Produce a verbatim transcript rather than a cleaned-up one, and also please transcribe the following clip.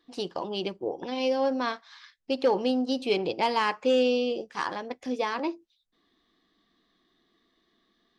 chỉ có nghỉ được bốn ngày thôi, mà cái chỗ mình di chuyển đến Đà Lạt thì khá là mất thời gian đấy.